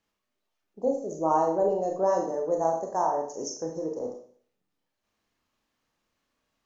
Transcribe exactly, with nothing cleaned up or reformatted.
This is why running a grinder without the guards is prohibited.